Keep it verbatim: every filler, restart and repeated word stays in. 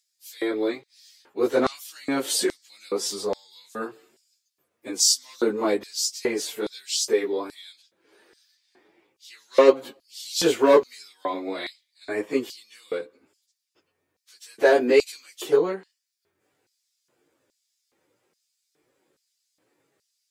family with an offering of soup when this is all over, and smothered my distaste for their stable hand. He rubbed, he just rubbed me the wrong way, and I think he knew it. But did that make him a killer?